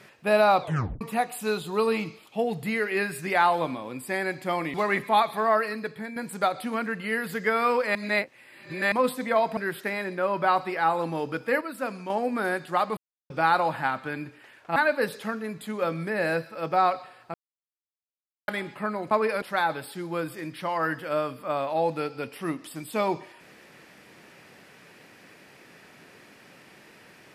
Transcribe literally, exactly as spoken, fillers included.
that uh, Texas really hold dear is the Alamo in San Antonio, where we fought for our independence about two hundred years ago. And, they, and most of y'all understand and know about the Alamo, but there was a moment right before the battle happened, uh, kind of has turned into a myth about a guy named Colonel probably Travis, who was in charge of uh, all the, the troops. And so